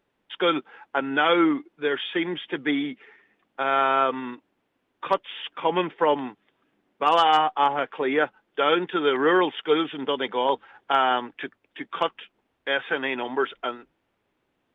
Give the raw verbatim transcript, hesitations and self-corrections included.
school, and now there seems to be um, cuts coming from Ballahaclia down to the rural schools in Donegal um, to, to cut S N A numbers, and